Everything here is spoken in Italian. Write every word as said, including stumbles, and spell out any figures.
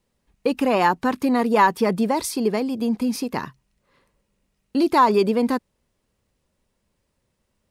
e crea partenariati a diversi livelli di intensità. L'Italia è diventata